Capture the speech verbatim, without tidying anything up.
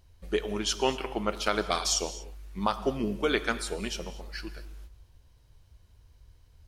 Beh, un riscontro commerciale basso, ma comunque le canzoni sono conosciute.